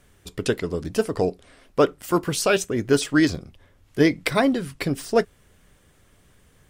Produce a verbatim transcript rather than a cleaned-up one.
It's particularly difficult, but for precisely this reason. They kind of conflict.